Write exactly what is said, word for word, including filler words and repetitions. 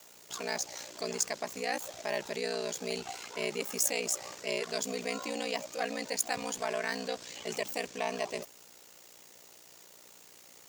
personas con discapacidad para el periodo dos mil dieciséis dos mil veintiuno y actualmente estamos valorando el tercer plan de atención